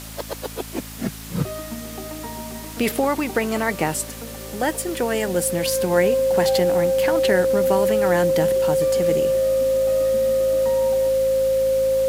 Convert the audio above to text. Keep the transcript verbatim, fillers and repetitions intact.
Before we bring in our guest, let's enjoy a listener story, question, or encounter revolving around death positivity.